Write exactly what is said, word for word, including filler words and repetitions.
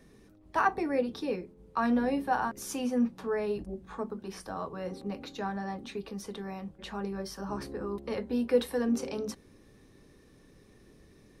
That'd be really cute. I know that season three will probably start with Nick's journal entry considering Charlie goes to the hospital. It'd be good for them to inter